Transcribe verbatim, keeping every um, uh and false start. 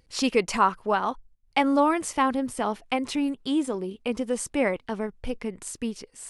She could talk well, and Lawrence found himself entering easily into the spirit of her piquant speeches.